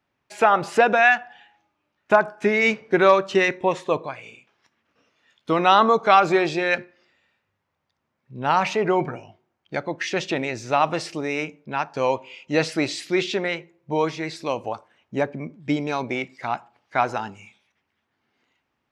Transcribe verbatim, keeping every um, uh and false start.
sám sebe, tak ty, kdo tě poslouchají. To nám ukazuje, že naše dobro jako křesťané je závislé na to, jestli slyšíme Boží slovo, jak by měl být kázání.